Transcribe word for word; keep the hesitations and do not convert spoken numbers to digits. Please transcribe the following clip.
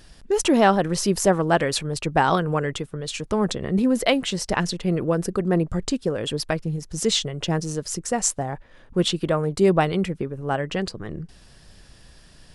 Mister Hale had received several letters from Mister Bell and one or two from Mister Thornton, and he was anxious to ascertain at once a good many particulars respecting his position and chances of success there, which he could only do by an interview with the latter gentleman.